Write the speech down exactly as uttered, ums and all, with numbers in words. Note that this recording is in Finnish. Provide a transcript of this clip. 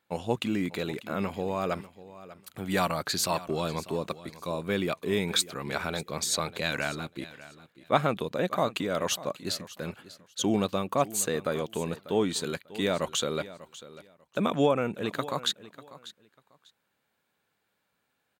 Hockey League eli N H L. Vieraaksi saapuu aivan tuota pikkaa Velja Engström ja hänen kanssaan käydään läpi vähän tuota ekaa kierrosta ja sitten suunnataan katseita jo tuonne toiselle kierrokselle. Tämä vuoden eli kaksi